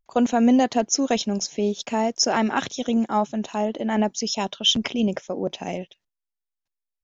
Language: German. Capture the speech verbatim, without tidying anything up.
Aufgrund verminderter Zurechnungsfähigkeit zu einem achtjährigen Aufenthalt in einer psychiatrischen Klinik verurteilt.